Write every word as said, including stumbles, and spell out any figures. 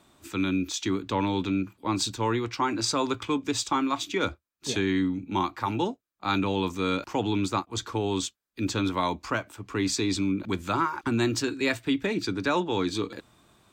and Stuart Donald and Juan Sartori were trying to sell the club this time last year yeah. to Mark Campbell, and all of the problems that was caused in terms of our prep for pre-season with that, and then to the F P P, to the Del Boys.